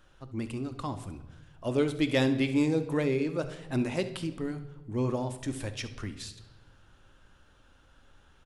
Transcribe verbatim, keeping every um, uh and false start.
making a coffin. Others began digging a grave, and the head keeper rode off to fetch a priest.